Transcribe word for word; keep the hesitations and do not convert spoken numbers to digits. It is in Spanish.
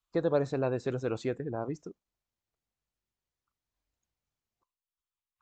¿Qué te parece la de cero cero siete? ¿La has visto?